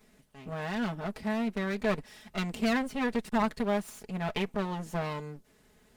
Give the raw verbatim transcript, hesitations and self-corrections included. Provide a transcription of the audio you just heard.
Wow. Okay. Very good. And Karen's here to talk to us. You know, April is um,